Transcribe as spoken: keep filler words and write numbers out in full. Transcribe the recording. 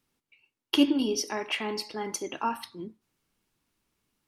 Kidneys are transplanted often.